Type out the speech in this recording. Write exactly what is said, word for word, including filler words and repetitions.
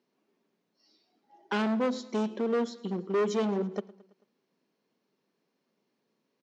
Ambos títulos incluyen un